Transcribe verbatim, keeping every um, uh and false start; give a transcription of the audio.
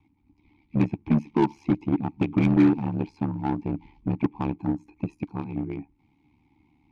It is a principal city of the Greenville-Anderson-Holding Metropolitan Statistical Area.